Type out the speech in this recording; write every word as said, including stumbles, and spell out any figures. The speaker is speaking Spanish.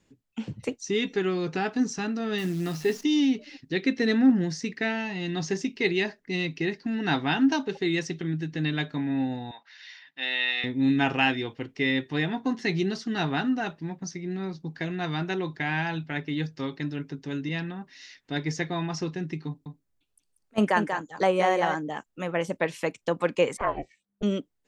Sí. Sí, pero estaba pensando en, no sé si, ya que tenemos música, eh, no sé si querías, eh, ¿quieres como una banda o preferirías simplemente tenerla como eh, una radio? Porque podríamos conseguirnos una banda, podemos conseguirnos buscar una banda local para que ellos toquen durante todo el día, ¿no? Para que sea como más auténtico. Me encanta, Me encanta la idea de la banda, me parece perfecto, porque ¿sabes?